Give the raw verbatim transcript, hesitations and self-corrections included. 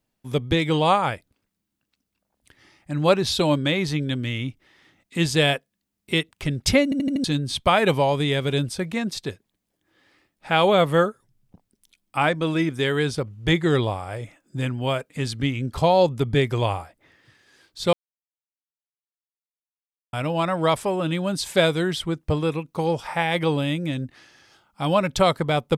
the big lie. And what is so amazing to me is that it continues in spite of all the evidence against it. However, I believe there is a bigger lie than what is being called the big lie. So I don't want to ruffle anyone's feathers with political haggling, and I want to talk about the